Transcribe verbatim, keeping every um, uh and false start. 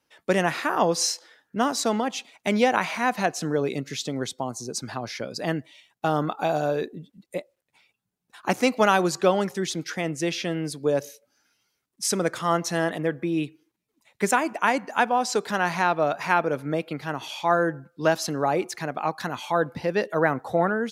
But in a house, not so much. And yet I have had some really interesting responses at some house shows. And um, uh, I think when I was going through some transitions with some of the content, and there'd be, because I, I, I've also kind of have a habit of making kind of hard lefts and rights, kind of, I'll kind of hard pivot around corners.